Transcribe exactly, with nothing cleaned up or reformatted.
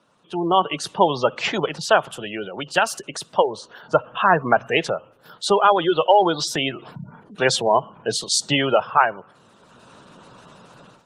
do not expose the cube itself to the user. We just expose the Hive metadata. So our user always sees this one is still the Hive